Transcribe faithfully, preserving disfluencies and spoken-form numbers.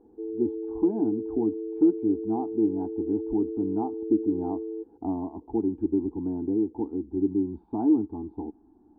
this trend towards churches not being activists, towards them not speaking out uh, according to biblical mandate, to them being silent on salt.